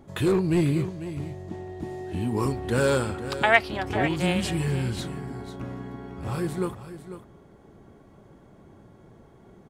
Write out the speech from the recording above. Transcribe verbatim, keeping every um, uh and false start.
Kill me. He won't dare. I reckon you're thirty days. All these years, I've looked.